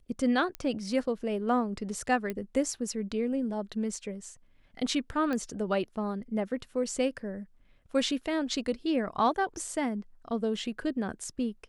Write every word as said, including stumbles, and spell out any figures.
It did not take Giroflée long to discover that this was her dearly loved mistress, and she promised the White Fawn never to forsake her, for she found she could hear all that was said, although she could not speak.